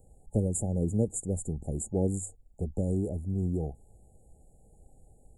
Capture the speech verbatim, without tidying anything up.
Verrazano's next resting place was the Bay of New York.